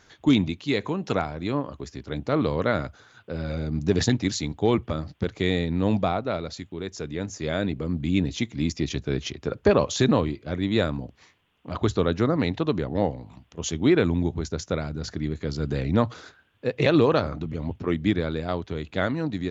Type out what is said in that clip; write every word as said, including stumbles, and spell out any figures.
Quindi chi è contrario a questi trenta all'ora eh, deve sentirsi in colpa, perché non bada alla sicurezza di anziani, bambini, ciclisti, eccetera, eccetera. Però se noi arriviamo a questo ragionamento dobbiamo proseguire lungo questa strada, scrive Casadei, no? E allora dobbiamo proibire alle auto e ai camion di